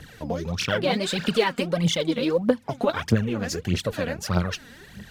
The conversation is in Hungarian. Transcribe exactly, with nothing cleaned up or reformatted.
a bajnokságban. Igen, és egy kis játékban is egyre jobb. Akkor átvenni a vezetést a Ferencváros.